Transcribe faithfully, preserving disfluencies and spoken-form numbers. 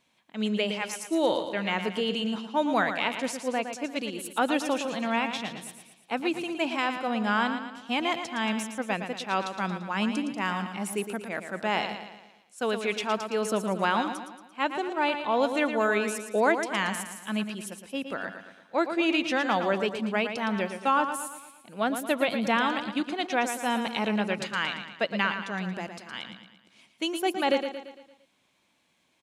I mean, they have school, they're navigating homework, after-school activities, other social interactions. Everything they have going on can at times prevent the child from winding down as they prepare for bed. So if your child feels overwhelmed, have them write all of their worries or tasks on a piece of paper, or create a journal where they can write down their thoughts, and once they're written down, you can address them at another time, but not during bedtime. Things like meditation.